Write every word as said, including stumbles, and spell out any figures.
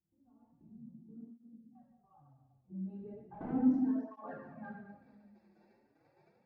He made it.